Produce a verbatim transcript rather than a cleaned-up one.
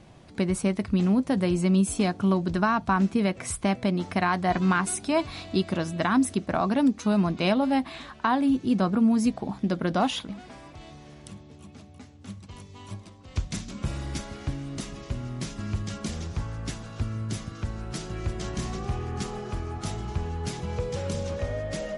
pedesetak minuta da iz emisija Klub dva, Pamtivek, Stepenik, Radar, Maske i kroz dramski program čujemo delove, ali i dobru muziku. Dobrodošli!